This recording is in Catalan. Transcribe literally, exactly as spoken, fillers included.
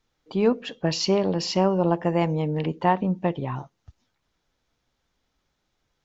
Etíops va ser la seu de l'Acadèmia Militar Imperial.